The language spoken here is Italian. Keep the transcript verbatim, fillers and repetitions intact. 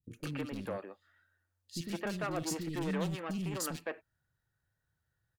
il che meritorio. Si trattava di restituire ogni mattino un aspetto